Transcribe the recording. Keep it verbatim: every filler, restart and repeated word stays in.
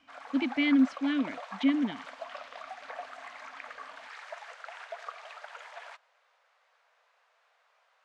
Look at Bantam's flower, Gemini.